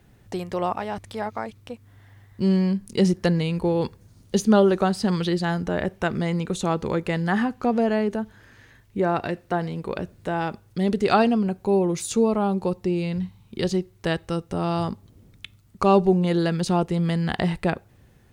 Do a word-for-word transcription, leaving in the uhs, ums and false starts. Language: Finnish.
tuloajatkin ja kaikki. Mm, ja sitten niinku, sit meillä oli myös semmoisia sääntöjä, että me ei niinku saatu oikein nähdä kavereita. Ja että, niinku, että meidän piti aina mennä koulusta suoraan kotiin. Ja sitten tota, kaupungille me saatiin mennä ehkä